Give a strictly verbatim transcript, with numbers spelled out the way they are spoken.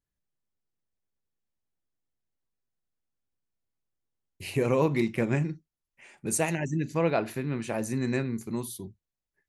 يا راجل كمان. بس احنا عايزين نتفرج على الفيلم، مش عايزين ننام في نصه.